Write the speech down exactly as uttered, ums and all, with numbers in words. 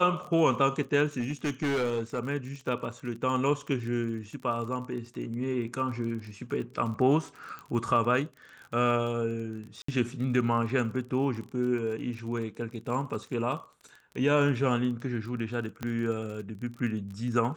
un pro en tant que tel, c'est juste que euh, ça m'aide juste à passer le temps. Lorsque je, je suis par exemple exténué et quand je ne suis pas en pause au travail, euh, si j'ai fini de manger un peu tôt, je peux euh, y jouer quelques temps parce que là, il y a un jeu en ligne que je joue déjà depuis, euh, depuis plus de dix ans